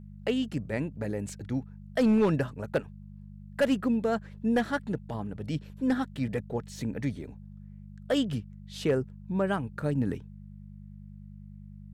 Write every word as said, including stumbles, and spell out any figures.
ꯑꯩꯒꯤ bank balance ꯑꯗꯨ ꯑꯩꯉꯣꯟꯗ ꯍꯪꯂꯛꯀꯅꯨ꯫ ꯀꯔꯤꯒꯨꯝꯕ ꯅꯍꯥꯛꯅ ꯄꯥꯝꯂꯕꯗꯤ ꯅꯍꯥꯛꯀꯤ ꯔꯦꯀꯣꯔꯗꯁꯤꯡ ꯑꯗꯨ ꯌꯦꯡꯉꯨ꯫ ꯑꯩꯒꯤ ꯁꯦꯜ ꯃꯔꯥꯡ ꯀꯥꯏꯅ ꯂꯩ꯫